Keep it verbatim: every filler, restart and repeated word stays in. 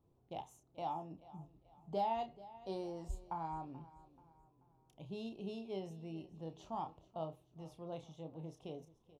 Yes. Um, Dad is um, he he is the the Trump of this relationship with his kids.